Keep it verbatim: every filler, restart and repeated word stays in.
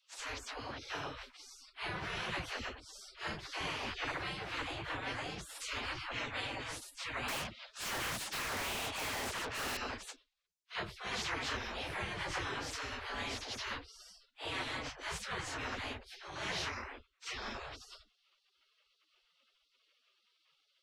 sexual yokes, eroticus, and they are ready to release to the ministry. So the story is about the pleasures of even the toast of the relationships. And this was about a pleasure toast.